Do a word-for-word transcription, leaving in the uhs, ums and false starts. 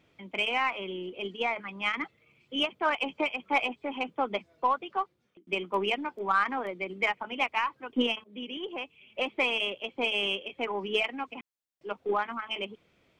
entrega el, el día de mañana. Y esto, este, este, este gesto despótico del gobierno cubano, de, de, de la familia Castro, quien dirige ese, ese, ese gobierno que los cubanos han elegido,